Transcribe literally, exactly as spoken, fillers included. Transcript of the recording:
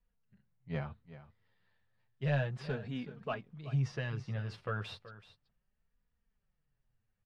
Yeah. Yeah. Yeah. And so he, like, he says, you know, this first